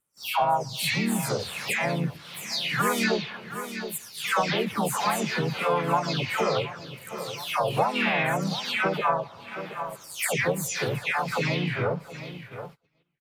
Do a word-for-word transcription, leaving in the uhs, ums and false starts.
uh, Jesus and during the foundational crisis going on in the church, uh, one man stood up against this, Athanasius,